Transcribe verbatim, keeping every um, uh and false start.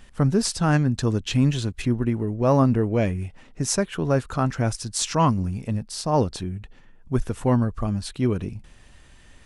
From this time until the changes of puberty were well underway, his sexual life contrasted strongly in its solitude with the former promiscuity.